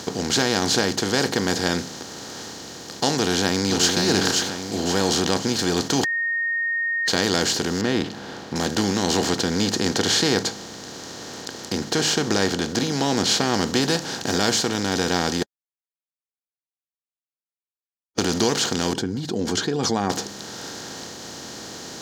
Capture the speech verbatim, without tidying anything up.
om zij aan zij te werken met hen. Anderen zijn nieuwsgierig, hoewel ze dat niet willen toegeven. Zij luisteren mee, maar doen alsof het hen niet interesseert. Intussen blijven de drie mannen samen bidden en luisteren naar de radio. De dorpsgenoten niet onverschillig laat.